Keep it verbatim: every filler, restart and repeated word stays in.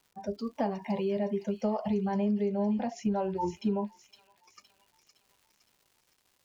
tutta la carriera di Totò rimanendo in ombra sino all'ultimo.